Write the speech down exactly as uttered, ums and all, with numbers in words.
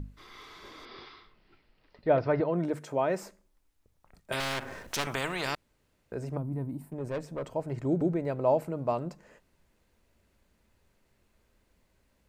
Ja, das war hier Only Live Twice. Äh, John Barry hat sich mal wieder, wie ich finde, selbst übertroffen. Ich lobe ihn ja am laufenden Band.